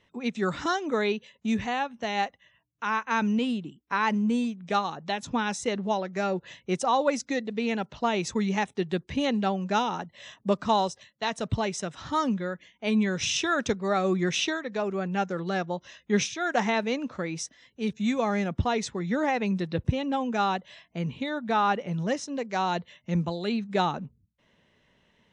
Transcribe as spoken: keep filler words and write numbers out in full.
If you're hungry, you have that, I, I'm needy. I need God. That's why I said a while ago, it's always good to be in a place where you have to depend on God, because that's a place of hunger, and you're sure to grow. You're sure to go to another level. You're sure to have increase if you are in a place where you're having to depend on God and hear God and listen to God and believe God.